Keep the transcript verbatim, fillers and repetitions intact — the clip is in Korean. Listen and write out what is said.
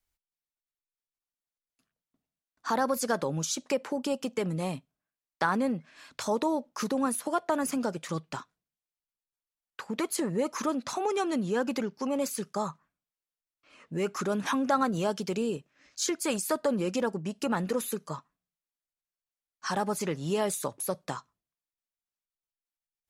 할아버지가 너무 쉽게 포기했기 때문에 나는 더더욱 그동안 속았다는 생각이 들었다. 도대체 왜 그런 터무니없는 이야기들을 꾸며냈을까? 왜 그런 황당한 이야기들이 실제 있었던 얘기라고 믿게 만들었을까? 할아버지를 이해할 수 없었다.